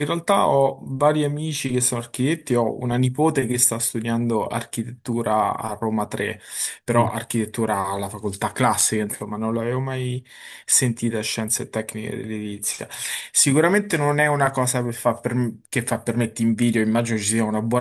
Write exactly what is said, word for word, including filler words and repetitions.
In realtà ho vari amici che sono architetti, ho una nipote che sta studiando architettura a Roma tre, però Mm. architettura alla facoltà classica, insomma, non l'avevo mai sentita scienze e tecniche dell'edilizia. Sicuramente non è una cosa che fa per, che fa per me ti invidio, immagino ci sia una buona